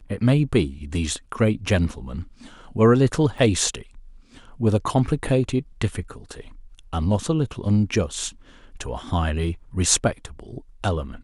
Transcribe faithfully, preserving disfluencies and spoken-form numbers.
It may be these great gentlemen were a little hasty, with a complicated difficulty, and not a little unjust to a highly respectable element.